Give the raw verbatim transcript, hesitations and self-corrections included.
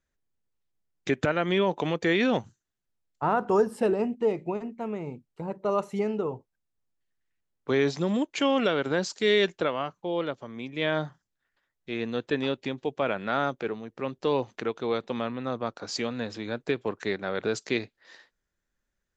¿Qué tal, amigo? ¿Cómo te ha ido? Ah, todo excelente. Cuéntame, ¿qué has estado haciendo? Pues no mucho, la verdad es que el trabajo, la familia, eh, no he tenido tiempo para nada, pero muy pronto creo que voy a tomarme unas vacaciones, fíjate, porque la verdad es que